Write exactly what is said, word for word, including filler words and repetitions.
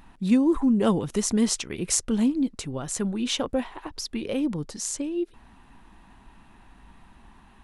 You who know of this mystery, explain it to us, and we shall perhaps be able to save you.